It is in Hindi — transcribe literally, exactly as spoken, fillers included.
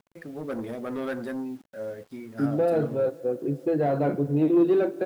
वो बन गया मनोरंजन की। हाँ बस बस बस इससे ज्यादा कुछ नहीं मुझे लगता